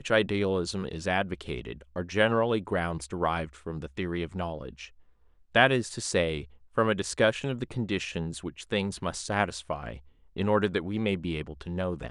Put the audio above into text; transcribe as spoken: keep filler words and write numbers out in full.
which idealism is advocated are generally grounds derived from the theory of knowledge. That is to say, from a discussion of the conditions which things must satisfy in order that we may be able to know them.